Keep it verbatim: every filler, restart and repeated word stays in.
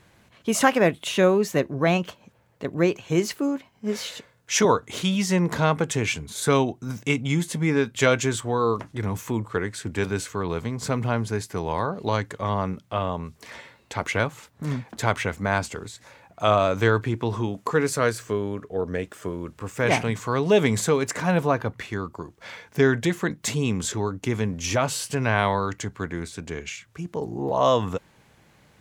He's talking about shows that rank, that rate his food? His sh- Sure. He's in competitions. So it used to be that judges were, you know, food critics who did this for a living. Sometimes they still are, like on um, Top Chef, mm. Top Chef Masters. Uh, there are people who criticize food or make food professionally yeah. for a living. So it's kind of like a peer group. There are different teams who are given just an hour to produce a dish. People love